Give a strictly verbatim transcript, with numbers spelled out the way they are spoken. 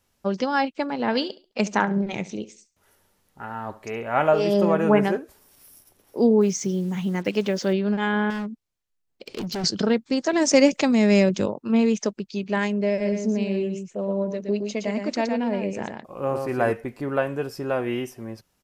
La última vez que me la vi estaba en Netflix. Ah, ok. Ah, ¿la has visto Eh, varias bueno, veces? uy, sí, imagínate que yo soy una, yo s- repito las series que me veo. Yo me he visto Peaky Blinders, me he visto The Witcher. ¿Has escuchado alguna de esas? Oh, sí, la de Peaky Blinders sí la vi, se me hizo.